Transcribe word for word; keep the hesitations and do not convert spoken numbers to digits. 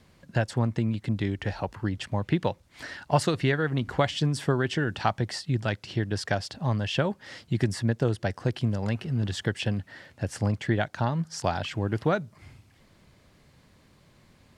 That's one thing you can do to help reach more people. Also, if you ever have any questions for Richard or topics you'd like to hear discussed on the show, you can submit those by clicking the link in the description. That's linktree.com slash wordwithweb.